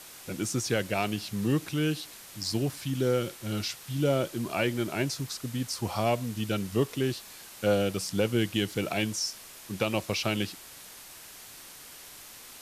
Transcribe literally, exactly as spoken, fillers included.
dann ist es ja gar nicht möglich, so viele äh, Spieler im eigenen Einzugsgebiet zu haben, die dann wirklich äh, das Level G F L eins und dann auch wahrscheinlich